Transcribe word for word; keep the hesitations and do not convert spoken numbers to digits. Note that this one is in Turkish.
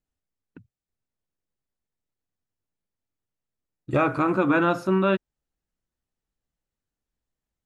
Ya kanka ben aslında